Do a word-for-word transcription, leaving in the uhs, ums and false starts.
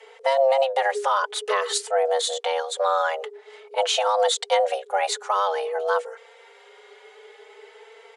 Then many bitter thoughts passed through Missus Dale's mind, and she almost envied Grace Crawley, her lover.